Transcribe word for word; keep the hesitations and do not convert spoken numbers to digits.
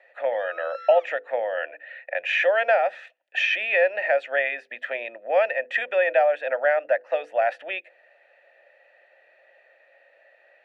corn or ultra corn. And sure enough, Shein has raised between one and two billion dollars in a round that closed last week.